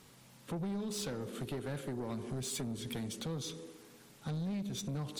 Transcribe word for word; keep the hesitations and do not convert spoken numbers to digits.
For we also forgive everyone who has sinned against us, and lead us not